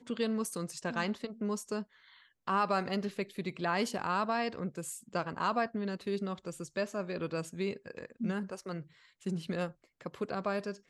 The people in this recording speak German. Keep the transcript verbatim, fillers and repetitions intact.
umstrukturieren musste und sich da reinfinden musste. Aber im Endeffekt für die gleiche Arbeit, und das daran arbeiten wir natürlich noch, dass es besser wird oder dass, we- äh, ne, dass man sich nicht mehr kaputt arbeitet,